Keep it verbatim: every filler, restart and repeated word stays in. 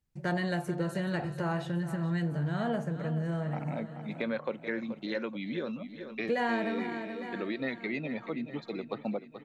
están en la situación en la que estaba yo en ese momento, ¿no? Los emprendedores. Ah, y qué mejor que alguien que ya lo vivió, ¿no? Claro. Este, que lo viene, que viene mejor incluso le puedes compartir.